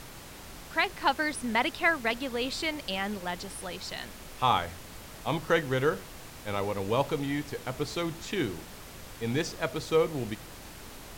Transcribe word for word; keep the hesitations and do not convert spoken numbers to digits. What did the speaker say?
Craig covers Medicare regulation and legislation. Hi, I'm Craig Ritter, and I want to welcome you to episode two. In this episode, we'll be